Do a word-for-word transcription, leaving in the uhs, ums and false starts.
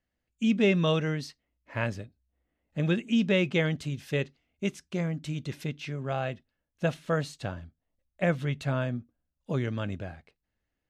eBay Motors has it. And with eBay Guaranteed Fit, it's guaranteed to fit your ride the first time, every time, or your money back.